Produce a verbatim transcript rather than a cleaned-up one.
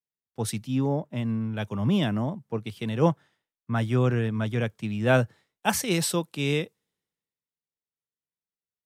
positivo en la economía, ¿no? Porque generó mayor, mayor actividad. ¿Hace eso que